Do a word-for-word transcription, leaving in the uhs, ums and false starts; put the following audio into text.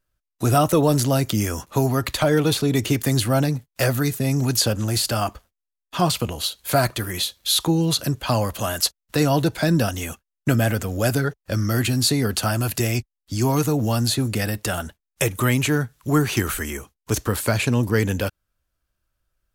Without the ones like you, who work tirelessly to keep things running, everything would suddenly stop. Hospitals, factories, schools, and power plants, they all depend on you. No matter the weather, emergency, or time of day, you're the ones who get it done. At Grainger, we're here for you with professional-grade industrial